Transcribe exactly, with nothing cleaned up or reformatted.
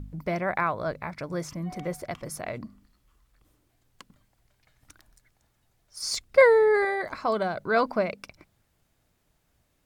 better outlook after listening to this episode. Skirt! Hold up, real quick.